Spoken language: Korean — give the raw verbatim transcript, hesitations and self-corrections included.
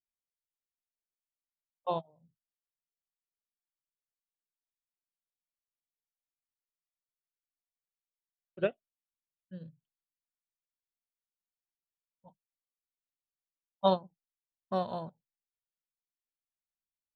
어. 그래? 응. 어. 어. 어어.